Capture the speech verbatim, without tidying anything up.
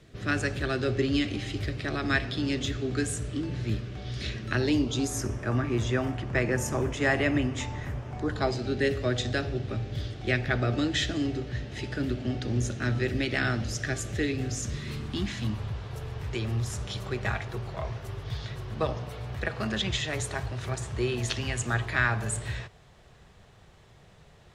Faz aquela dobrinha e fica aquela marquinha de rugas em V. Além disso, é uma região que pega sol diariamente por causa do decote da roupa e acaba manchando, ficando com tons avermelhados, castanhos, enfim, temos que cuidar do colo. Bom, para quando a gente já está com flacidez, linhas marcadas,